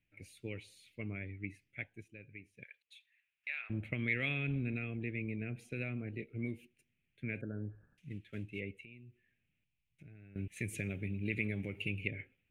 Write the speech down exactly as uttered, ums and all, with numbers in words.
a source for my re- practice-led research. Yeah, I'm from Iran and now I'm living in Amsterdam. I, li- I moved to Netherlands in twenty eighteen. And since then, I've been living and working here.